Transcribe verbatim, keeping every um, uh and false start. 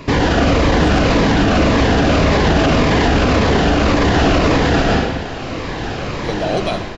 个老板